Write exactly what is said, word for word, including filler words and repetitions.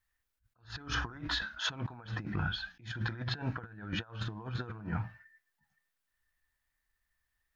Els seus fruits són comestibles i s'utilitzen per alleujar els dolors de ronyó.